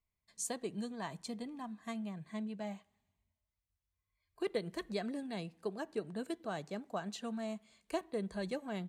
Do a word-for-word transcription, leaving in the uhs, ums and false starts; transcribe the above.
sẽ bị ngưng lại cho đến năm hai nghìn không trăm hai mươi ba. Quyết định cắt giảm lương này cũng áp dụng đối với tòa giám quản Roma, các đền thờ giáo hoàng